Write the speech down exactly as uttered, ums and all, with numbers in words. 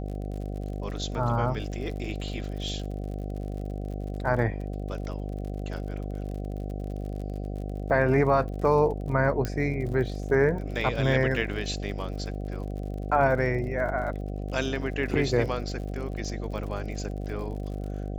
और उसमें तुम्हें मिलती है एक ही विश। अरे बताओ क्या करोगे? पहली बात तो मैं उसी विश से नहीं, अनलिमिटेड विश नहीं मांग सकते हो। अरे यार, अनलिमिटेड विश नहीं मांग सकते हो, किसी को मरवा नहीं सकते हो,